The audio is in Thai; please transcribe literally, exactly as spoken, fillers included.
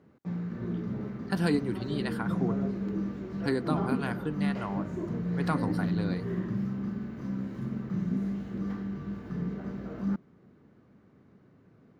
ถ้าเธอยังอยู่ที่นี่นะคะคุณเธอจะต้องพัฒนาขึ้นแน่นอนไม่ต้องสงสัยเลย